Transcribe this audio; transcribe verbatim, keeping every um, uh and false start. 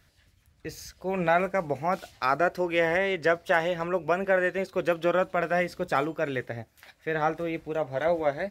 इसको नल का बहुत आदत हो गया है, जब चाहे हम लोग बंद कर देते हैं इसको, जब ज़रूरत पड़ता है इसको चालू कर लेता है। फिलहाल तो ये पूरा भरा हुआ है।